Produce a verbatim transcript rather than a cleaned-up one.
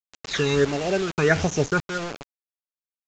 שמראה לנו את היחס לספר